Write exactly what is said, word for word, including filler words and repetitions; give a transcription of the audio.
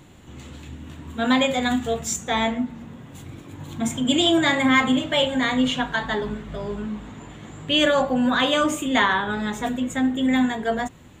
Mamalit ang fruit stand. Maski dili yung nana ha, dili pa yung nani siya katalumtom. Pero kung moayaw sila, mga something-something lang nagamas